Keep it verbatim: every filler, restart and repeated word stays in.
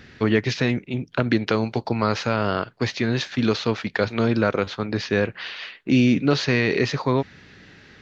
o ya que está in- in- ambientado un poco más a cuestiones filosóficas, ¿no? Y la razón de ser. Y no sé, ese juego